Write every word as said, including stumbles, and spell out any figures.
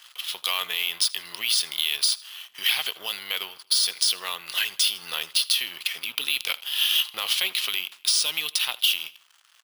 for Ghanaians in recent years who haven't won a medal since around nineteen ninety-two. Can you believe that? Now, thankfully, Samuel Tachi